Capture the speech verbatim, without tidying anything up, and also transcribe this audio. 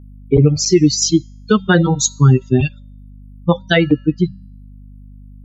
et lancé le site top annonce point F R, portail de petite